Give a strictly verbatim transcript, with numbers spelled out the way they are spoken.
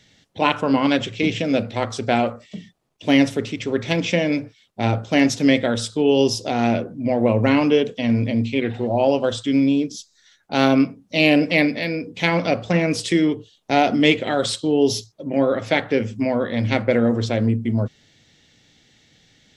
platform on education that talks about plans for teacher retention, uh, plans to make our schools uh, more well-rounded and, and cater to all of our student needs, um, and, and, and count, uh, plans to uh, make our schools more effective, more and have better oversight, and be more